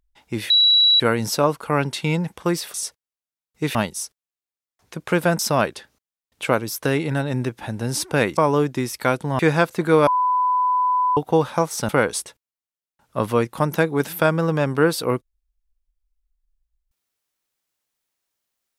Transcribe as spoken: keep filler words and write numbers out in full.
If you are in self-quarantine, please if to prevent sight, try to stay in an independent space. Follow these guidelines. You have to go out to local health center first. Avoid contact with family members or